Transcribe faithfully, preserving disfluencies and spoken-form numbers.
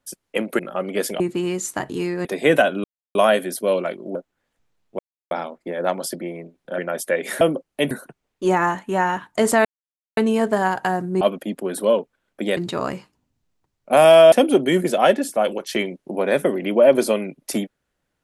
imprint. I'm guessing movies that you to hear that live as well. Like, wow, yeah, that must have been a very nice day. Um, and yeah, yeah. Is there any other um other people as well? But yeah, enjoy. Uh, in terms of movies, I just like watching whatever really, whatever's on T V.